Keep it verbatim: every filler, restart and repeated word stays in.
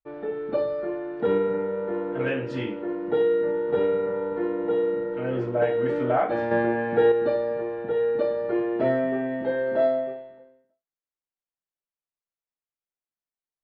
and then G, and then it's like B flat,